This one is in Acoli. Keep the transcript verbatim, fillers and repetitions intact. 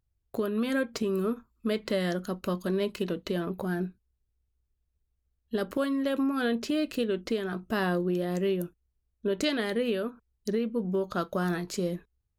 kun mito tingo me tero ka pokone ki lutino kwan. Lapwony leb munu tye ki lutino apar wiye aryo. Lutino aryo ribo buk ka kwan acel.